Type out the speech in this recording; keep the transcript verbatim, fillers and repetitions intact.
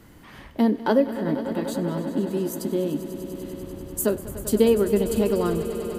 and other current production model E Vs today. So today we're going to tag along